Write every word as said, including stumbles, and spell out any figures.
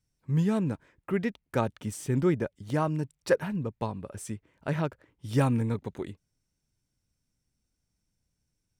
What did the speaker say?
ꯃꯤꯌꯥꯝꯅ ꯀ꯭ꯔꯦꯗꯤꯠ ꯀꯥꯔꯗꯀꯤ ꯁꯦꯟꯗꯣꯏꯗ ꯌꯥꯝꯅ ꯆꯠꯍꯟꯕ ꯄꯥꯝꯕ ꯑꯁꯤ ꯑꯩꯍꯥꯛ ꯌꯥꯝꯅ ꯉꯛꯄ ꯄꯣꯛꯏ ꯫